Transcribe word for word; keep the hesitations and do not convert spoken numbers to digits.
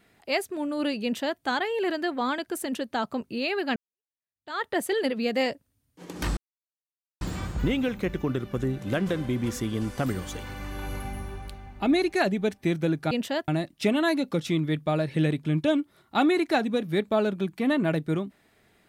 S முன்னூறு என்ற தரையிலிருந்து வானுக்கு சென்று தாக்கும் ஏவுகணை டார்டஸில் நிறுவியது. நீங்கள் கேட்டுக்கொண்டிருப்பது லண்டன் பிபிசியின் தமிழோசை. அமெரிக்க அதிபர் தேர்தலுக்கான ஜனநாயக கட்சியின் வேட்பாளர் ஹிலரி கிளின்டன் அமெரிக்க அதிபர் வேட்பாளர்களுக்கென நடைபெறும்